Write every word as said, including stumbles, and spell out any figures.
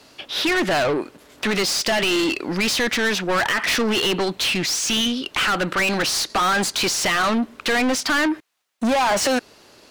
Here, though, through this study, researchers were actually able to see how the brain responds to sound during this time? Yeah, so